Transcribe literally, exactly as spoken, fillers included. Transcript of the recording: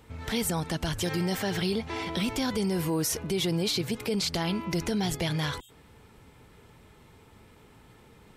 Présente à partir du neuf avril, Ritter des Nevos, déjeuner chez Wittgenstein de Thomas Bernhard.